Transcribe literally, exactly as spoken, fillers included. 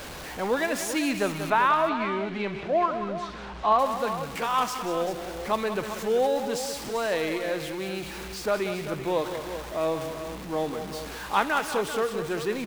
And we're going to see the value, the importance of the gospel come into full display as we study the book of Romans. I'm not so certain that there's any